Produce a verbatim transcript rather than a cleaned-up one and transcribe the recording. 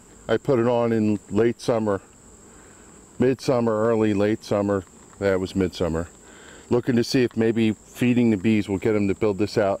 I put it on in late summer, midsummer, early, late summer. That was midsummer. Looking to see if maybe feeding the bees will get them to build this out